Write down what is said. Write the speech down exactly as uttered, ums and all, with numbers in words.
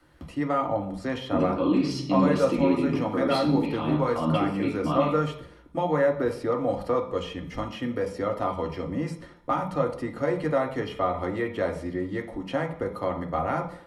تی و آموزش شود. آقای داتماروز جمعه در گفتگو با اسکای نیوز اظهار داشت ما باید بسیار محتاط باشیم چون چین بسیار تهاجمی است و تاکتیک هایی که در کشورهای جزیره کوچک به کار میبرد